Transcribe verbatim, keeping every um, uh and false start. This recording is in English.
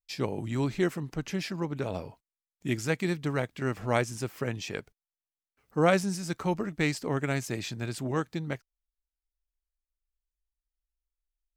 show, you will hear from Patricia Robidello, the Executive Director of Horizons of Friendship. Horizons is a Coburg-based organization that has worked in Mexico